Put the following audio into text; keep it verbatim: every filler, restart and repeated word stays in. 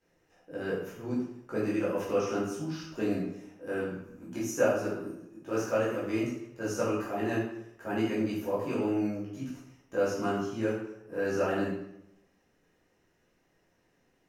äh, Flut könnte wieder auf Deutschland zuspringen. Ähm, gibt's da also du hast gerade erwähnt, dass es da wohl keine keine irgendwie Vorkehrungen gibt, dass man hier, äh, seinen